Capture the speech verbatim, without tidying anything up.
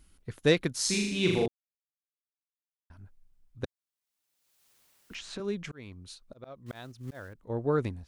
If they could see evil, they had silly dreams about man's merit or worthiness.